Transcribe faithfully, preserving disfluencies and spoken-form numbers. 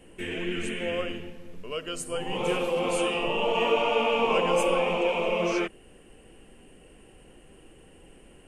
Благословите Руси, благословите